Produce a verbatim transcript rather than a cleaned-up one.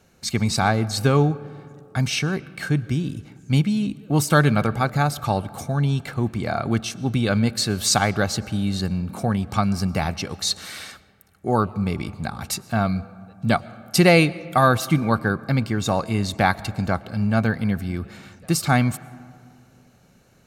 Skipping sides, though, I'm sure it could be. Maybe we'll start another podcast called Cornucopia, which will be a mix of side recipes and corny puns and dad jokes. Or maybe not. Um, no. Today, our student worker, Emma Gierzal, is back to conduct another interview, this time